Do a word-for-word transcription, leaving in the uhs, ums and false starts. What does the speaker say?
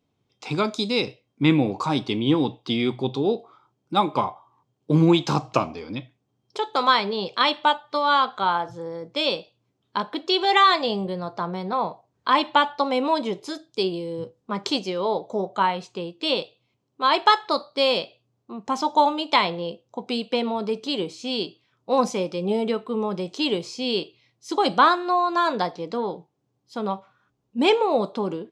手書きでメモを書いてみようっていうことをなんか思い立ったんだよね。ちょっと前に iPad Workers でアクティブラーニングのための iPad メモ術っていう、まあ、記事を公開していて、まあ、iPad ってパソコンみたいにコピーペもできるし、音声で入力もできるし、すごい万能なんだけど、そのメモを取る、